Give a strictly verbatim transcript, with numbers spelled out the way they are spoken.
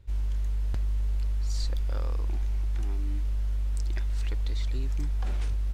So, um, yeah, flip this lever.